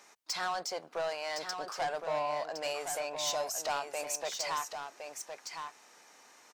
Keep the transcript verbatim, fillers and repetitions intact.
talented, brilliant, talented, incredible, brilliant, amazing, show-stopping, spectacular.